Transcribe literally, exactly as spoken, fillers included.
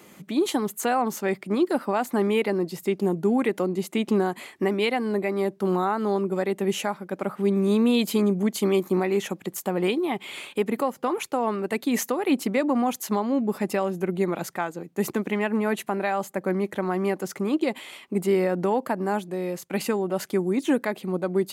Пинчон в целом в своих книгах вас намеренно действительно дурит, он действительно намеренно нагоняет туману, он говорит о вещах, о которых вы не имеете и не будете иметь ни малейшего представления. И прикол в том, что такие истории тебе бы, может, самому бы хотелось другим рассказывать. То есть, например, мне очень понравился такой микромомент из книги, где Док однажды спросил у доски Уиджи, как ему добыть